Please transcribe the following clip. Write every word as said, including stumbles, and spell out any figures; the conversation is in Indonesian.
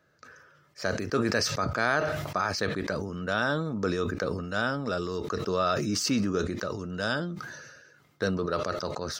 Saat itu kita sepakat, Pak Asep kita undang, beliau kita undang, lalu Ketua I S I juga kita undang, dan beberapa tokoh